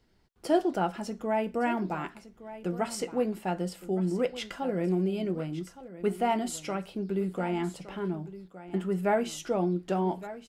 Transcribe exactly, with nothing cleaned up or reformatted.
Turtle dove has a grey-brown back. The russet wing feathers form rich colouring on the inner wings, with then a striking blue-grey outer panel, and with very strong, dark,